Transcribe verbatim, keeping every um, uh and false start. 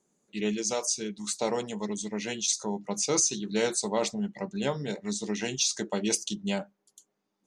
и реализация двустороннего разоруженческого процесса являются важными проблемами разоруженческой повестки дня.